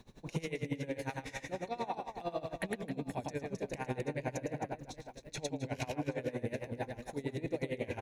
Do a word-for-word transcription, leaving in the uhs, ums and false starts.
โอเคดีเลยครับแล้วก็เอ่ออันนี้ผมขอเจอผู้จัดการเลยได้ไหมครับจะได้แบบชมกับเขาเลยอะไรอย่างเงี้ยผมอยากคุยด้วยตัวเองครับ